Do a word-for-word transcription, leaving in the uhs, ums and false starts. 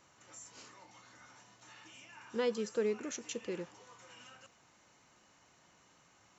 найди история игрушек четыре